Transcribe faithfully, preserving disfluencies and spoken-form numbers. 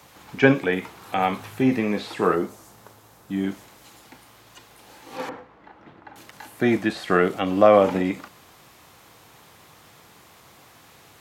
gently um, feeding this through, you feed this through and lower the